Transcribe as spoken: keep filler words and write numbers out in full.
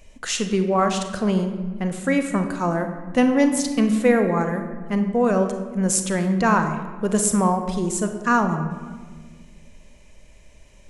should be washed clean and free from color, then rinsed in fair water and boiled in the stirring dye with a small piece of alum.